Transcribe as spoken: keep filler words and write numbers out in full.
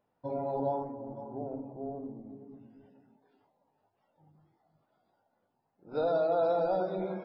ربكم ذلك